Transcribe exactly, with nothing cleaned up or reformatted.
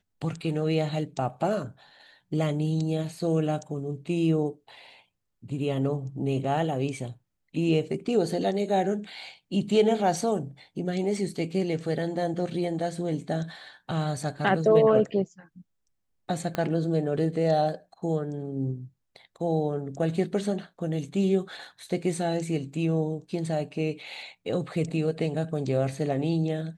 ¿Por qué no viaja el papá? La niña sola con un tío diría no, negada la visa. Y efectivo, se la negaron y tiene razón. Imagínese usted que le fueran dando rienda suelta a sacar A los todo el menores, que sabe. a sacar los menores de edad con, con cualquier persona, con el tío. Usted qué sabe si el tío, quién sabe qué objetivo tenga con llevarse la niña.